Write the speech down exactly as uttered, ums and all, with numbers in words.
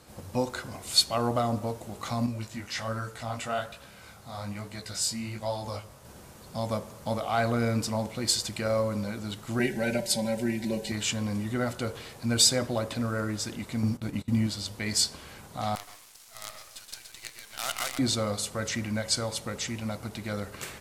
a book, a spiral-bound book will come with your charter contract, uh, and you'll get to see all the all the all the islands and all the places to go, and there's great write-ups on every location, and you're gonna have to, and there's sample itineraries that you can that you can use as a base. Uh, I use a spreadsheet, an Excel spreadsheet, and I put together